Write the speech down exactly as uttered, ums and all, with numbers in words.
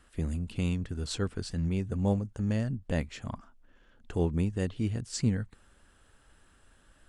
feeling came to the surface in me the moment the man Bagshaw told me that he had seen her